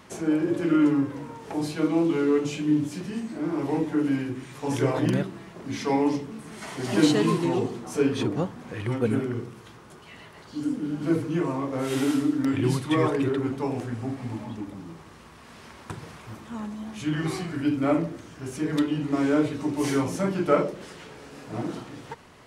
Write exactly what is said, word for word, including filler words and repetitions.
C'était l'ancien nom de Ho Chi Minh City, hein, avant que les Français arrivent, ils changent de Michel, il est où? Je sais pas, elle est où, Bana? L'avenir, l'histoire et le, le temps ont fait beaucoup, beaucoup, beaucoup. Oh, j'ai lu aussi que au Vietnam, la cérémonie de mariage est composée en cinq étapes. Hein.